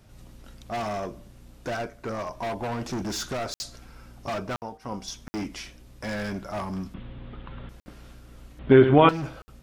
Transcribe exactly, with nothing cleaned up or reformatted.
uh, that uh, are going to discuss uh, Donald Trump's speech. And um, there's one